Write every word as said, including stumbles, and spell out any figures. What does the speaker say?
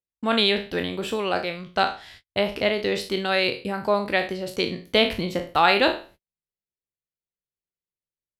moni juttu niin kuin sullakin, mutta ehkä erityisesti noi ihan konkreettisesti tekniset taidot.